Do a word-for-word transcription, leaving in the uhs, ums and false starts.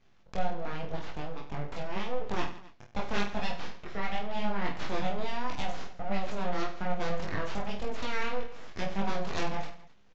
the mindless thing that they're doing, but the fact that it's hurting you or upsetting you is reason enough for them to also be concerned, and for them to either